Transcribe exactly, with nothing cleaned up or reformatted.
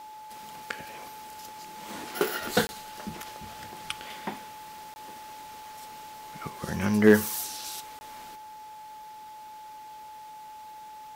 Okay. Over and under.